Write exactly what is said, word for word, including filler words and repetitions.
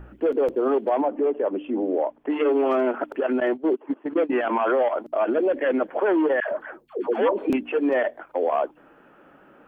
တော်တော်ကျွန်တော်တို့ဘာမှပြောချင်မရှိဘူးပေါ့တရားဝင်ပြန်နိုင်ဖို့စီစဉ်နေရမှာတော့လက်နက်ကနဖွဲ့ရဲ့ဘုတ်စီချက်နဲ့ဟို